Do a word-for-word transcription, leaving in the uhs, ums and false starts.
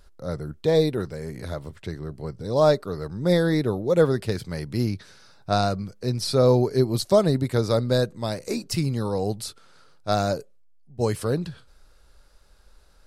either date or they have a particular boy they like or they're married or whatever the case may be. Um, and so it was funny because I met my eighteen-year-old's uh, boyfriend